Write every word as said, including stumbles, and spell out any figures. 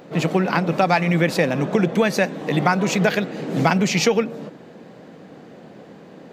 نقول عنده طابع اليونيفرسال، لانه كل التوانسه اللي ما عندوش يدخل اللي ما عندوش شغل